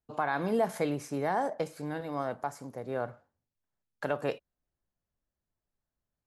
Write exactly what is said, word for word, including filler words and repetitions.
Para mí la felicidad es sinónimo de paz interior. Creo que